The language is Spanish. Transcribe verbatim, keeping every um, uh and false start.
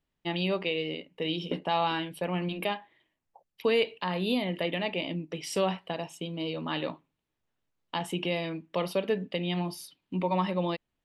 mi amigo que te dije que estaba enfermo en Minca, fue ahí en el Tayrona que empezó a estar así medio malo. Así que por suerte teníamos un poco más de comodidad.